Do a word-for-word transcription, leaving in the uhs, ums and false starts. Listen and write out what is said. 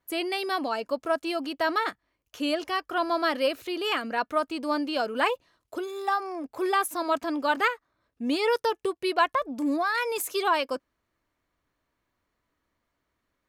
चेन्नईमा भएको प्रतियोगितामा खेलका क्रममा रेफ्रीले हाम्रा प्रतिद्वन्द्वीहरूलाई खुल्लमखुल्ला समर्थन गर्दा मेरो त टुप्पीबाट धुवाँ निस्किरहेको थियो।